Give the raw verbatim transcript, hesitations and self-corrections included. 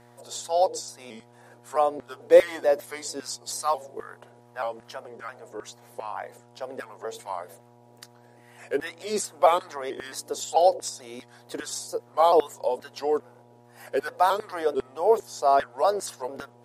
the salt sea from the bay that faces southward. Now I'm jumping down to verse five. Jumping down to verse five. And the east boundary is the Salt Sea to the mouth of the Jordan. And the boundary on the north side runs from the